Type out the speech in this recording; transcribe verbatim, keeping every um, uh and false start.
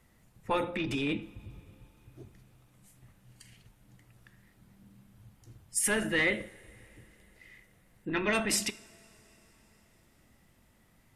For P D A such that number of states